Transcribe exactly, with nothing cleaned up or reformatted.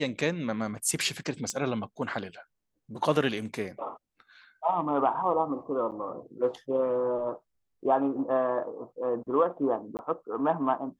ايا كان ما, ما, ما تسيبش فكره مساله لما تكون حللها بقدر الامكان. اه ما انا بحاول اعمل كده والله، بس آه يعني آه آه، دلوقتي يعني بحط مهما انت